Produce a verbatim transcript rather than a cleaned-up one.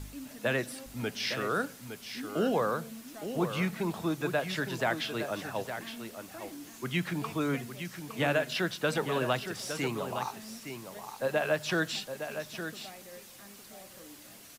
that it's mature, or would you conclude that that church is actually unhealthy? Would you conclude, yeah, that church doesn't really like to sing a lot. That, that, that church, that, that church